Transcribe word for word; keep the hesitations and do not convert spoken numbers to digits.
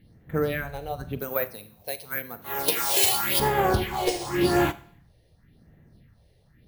career, and I know that you've been waiting. Thank you very much.